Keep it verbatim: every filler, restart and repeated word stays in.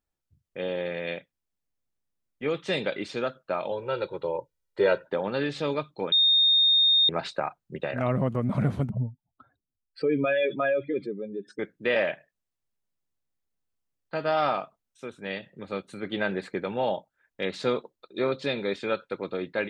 えー、幼稚園が一緒だった女の子と出会って同じ小学校にいました、みたいな。なるほど、なるほど。そういう前、前置きを自分で作って、ただ、そうですね、まあその続きなんですけども、えー小幼稚園が一緒だった子とイタリ